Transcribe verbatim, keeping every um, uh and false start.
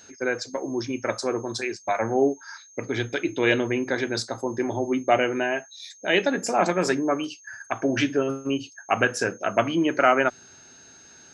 které třeba umožní pracovat dokonce i s barvou, protože to, i to je novinka, že dneska fonty mohou být barevné. A je tady celá řada zajímavých a použitelných abeced. A baví mě právě na